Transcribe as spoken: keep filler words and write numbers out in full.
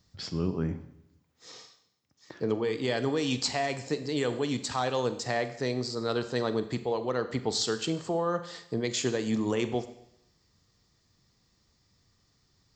Absolutely. And the way, yeah, and the way you tag things, you know, way you title and tag things is another thing. Like when people are, what are people searching for? And make sure that you label